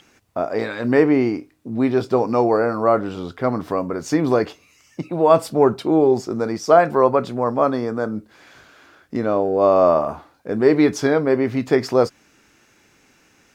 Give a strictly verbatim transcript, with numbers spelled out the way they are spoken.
Uh, and maybe we just don't know where Aaron Rodgers is coming from, but it seems like he wants more tools, and then he signed for a bunch of more money, and then, you know, uh, and maybe it's him. Maybe if he takes less